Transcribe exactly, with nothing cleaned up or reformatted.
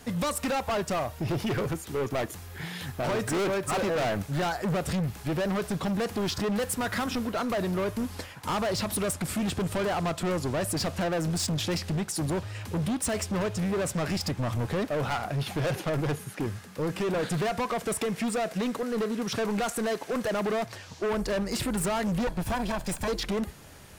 Was geht ab, Alter? Jo, was ist los, Max? Heute, heute äh, ja, übertrieben. Wir werden heute komplett durchdrehen. Letztes Mal kam schon gut an bei den Leuten, aber ich habe so das Gefühl, ich bin voll der Amateur, so, weißt du? Ich habe teilweise ein bisschen schlecht gemixt und so. Und du zeigst mir heute, wie wir das mal richtig machen, okay? Oha, ich werde mein Bestes geben. Okay, Leute, wer Bock auf das Game Fuser hat, Link unten in der Videobeschreibung, lasst ein Like und ein Abo da. Und ähm, ich würde sagen, wir, bevor wir auf die Stage gehen,